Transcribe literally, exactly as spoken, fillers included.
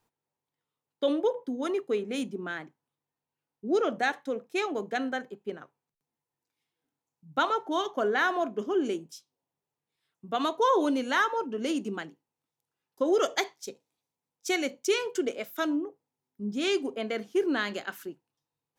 Tombuktu woni koye leydi Mali, wuro dartol kewngo gandal e pinal. Bamako ko laamordo hol leydi. Bamako woni laamordo leydi Mali, ko wuro ɗacce cele tengtuɗe e fannu njeygu e nder hirnaange Afrique.